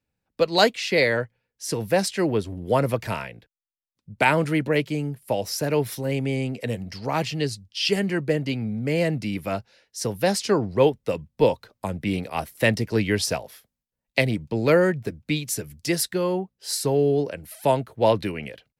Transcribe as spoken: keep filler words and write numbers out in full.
But like Cher, Sylvester was one of a kind. Boundary-breaking, falsetto-flaming, and androgynous, gender-bending man diva, Sylvester wrote the book on being authentically yourself. And he blurred the beats of disco, soul, and funk while doing it.